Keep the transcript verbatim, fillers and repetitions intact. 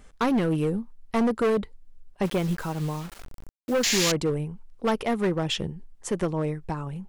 I know you, and the good—" Again he caught him off. "Work you are doing, like every Russian," said the lawyer, bowing.